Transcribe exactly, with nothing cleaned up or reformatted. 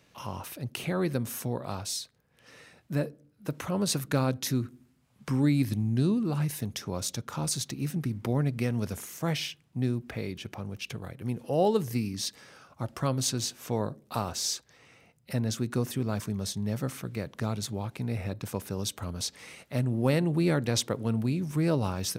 off and carry them for us. That the promise of God to breathe new life into us, to cause us to even be born again with a fresh new page upon which to write. I mean, all of these are promises for us. And as we go through life, we must never forget God is walking ahead to fulfill his promise. And when we are desperate, when we realize that